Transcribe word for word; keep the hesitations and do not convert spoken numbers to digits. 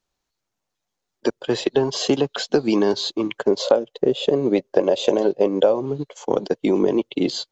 The President selects the winners in consultation with the National Endowment for the Humanities.